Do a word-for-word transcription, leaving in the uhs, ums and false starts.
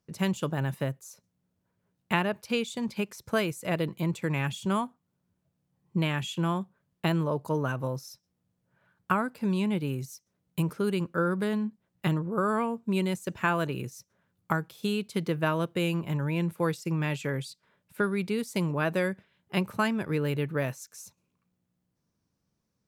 Potential benefits. Adaptation takes place at an international, national, and local levels. Our communities, including urban and rural municipalities, are key to developing and reinforcing measures for reducing weather and climate-related risks.